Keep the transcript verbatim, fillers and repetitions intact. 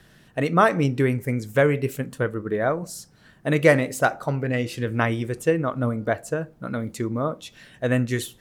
And it might mean doing things very different to everybody else. And again, it's that combination of naivety, not knowing better, not knowing too much, and then just